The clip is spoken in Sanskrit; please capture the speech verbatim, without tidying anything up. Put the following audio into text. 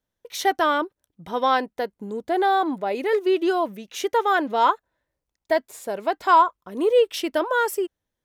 क्षताम्, भवान् तत् नूतनां वैरल् वीडियो वीक्षितवान् वा? तत् सर्वथा अनिरीक्षितम् आसीत्।